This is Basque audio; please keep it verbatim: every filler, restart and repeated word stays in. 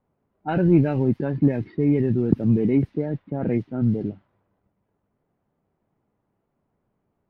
Argi dago ikasleak sei ereduetan bereiztea txarra izan dela.